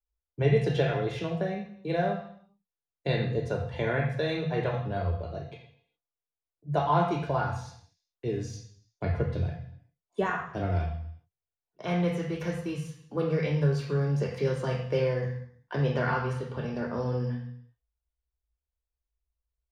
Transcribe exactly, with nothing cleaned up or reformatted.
Maybe it's a generational thing, you know, and it's a parent thing, I don't know, but, like, the auntie class is my kryptonite. Yeah. I don't know. And is it because these when you're in those rooms, it feels like they're I mean, they're obviously putting their own